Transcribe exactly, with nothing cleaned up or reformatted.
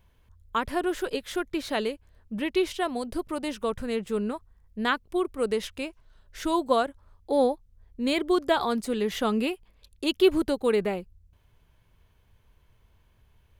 আঠারোশো একষট্টি সালে ব্রিটিশরা মধ্যপ্রদেশ গঠনের জন্য নাগপুর প্রদেশকে সৌগর ও নেরবুদ্দা অঞ্চলের সঙ্গে একীভূত করে দেয়।